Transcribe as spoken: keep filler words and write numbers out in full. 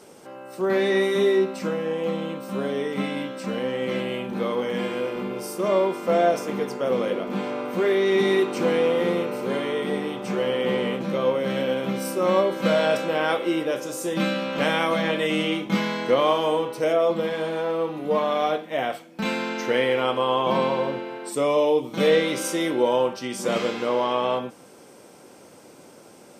Freight train, freight train, going so fast it gets better later. Freight train, freight train, going so fast. Now E, that's a C. Now N E, don't tell them what F train I'm on, so they see, won't G seven know I'm